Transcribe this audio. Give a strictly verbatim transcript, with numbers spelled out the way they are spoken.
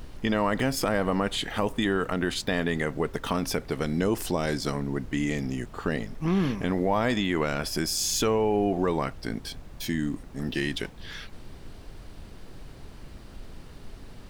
You know, I guess I have a much healthier understanding of what the concept of a no-fly zone would be in Ukraine mm. and why the U S is so reluctant to engage it.